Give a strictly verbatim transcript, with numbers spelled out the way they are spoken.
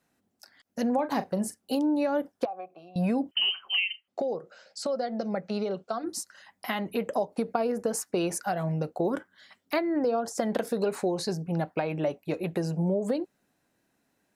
Then what happens in your cavity? You core so that the material comes and it occupies the space around the core, and your centrifugal force is being applied, like it is moving